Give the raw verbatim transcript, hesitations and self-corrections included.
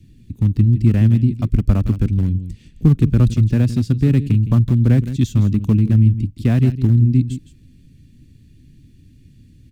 I contenuti Remedy ha preparato per noi. Quello che però ci interessa sapere è che in Quantum Break ci sono dei collegamenti chiari e tondi